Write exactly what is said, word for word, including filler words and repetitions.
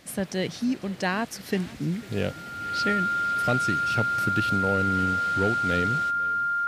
ist das äh, hier und da zu finden. Ja. Schön. Franzi, ich habe für dich einen neuen Roadname.